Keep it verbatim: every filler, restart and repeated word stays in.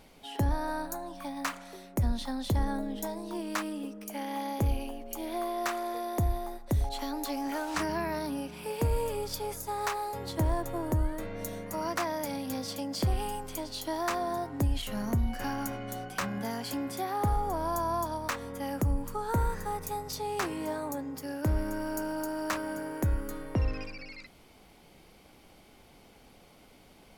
双眼让想象任意改变，场景两个人一起散着步，我的脸也轻轻贴着你胸口，听到心跳哦，在乎我和天气一样温度。